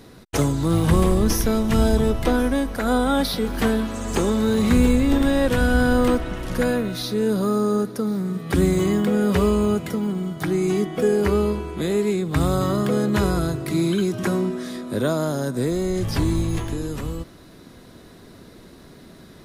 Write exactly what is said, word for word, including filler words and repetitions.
तुम हो समर्पण का शिखर, तुम ही मेरा उत्कर्ष हो। तुम प्रेम हो, तुम प्रीत हो, मेरी भावना की तुम राधे जीत हो।